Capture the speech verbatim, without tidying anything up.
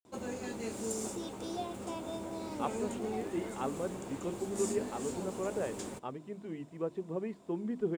আপনার সঙ্গে এই আলমারির বিকল্পগুলো নিয়ে আলোচনা করাটায় আমি কিন্তু ইতিবাচকভাবেই স্তম্ভিত হয়ে